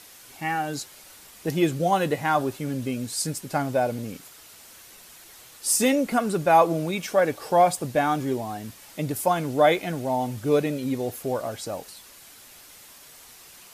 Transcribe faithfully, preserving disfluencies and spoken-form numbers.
has, that he has wanted to have with human beings since the time of Adam and Eve. Sin comes about when we try to cross the boundary line and define right and wrong, good and evil for ourselves.